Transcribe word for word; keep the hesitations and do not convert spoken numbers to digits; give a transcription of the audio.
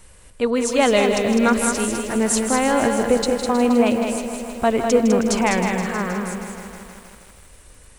It was yellowed and musty and as frail as a bit of fine lace, but it did not tear in her hands.